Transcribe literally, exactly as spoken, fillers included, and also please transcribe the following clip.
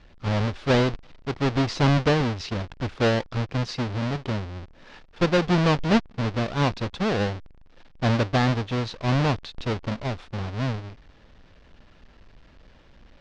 I am afraid it will be some days yet before I can see him again, for they do not let me go out at all, and the bandages are not taken off my leg.